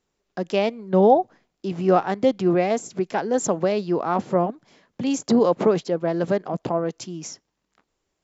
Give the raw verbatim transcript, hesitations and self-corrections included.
Again, no. If you are under duress, regardless of where you are from, please do approach the relevant authorities.